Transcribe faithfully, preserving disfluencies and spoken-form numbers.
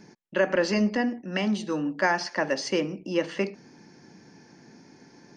Representen menys d'un cas cada cent i afecten